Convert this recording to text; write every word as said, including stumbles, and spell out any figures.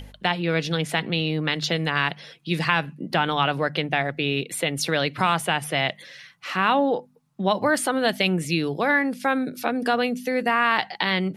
that you originally sent me, you mentioned that you have done a lot of work in therapy since to really process it. How, what were some of the things you learned from, from going through that? And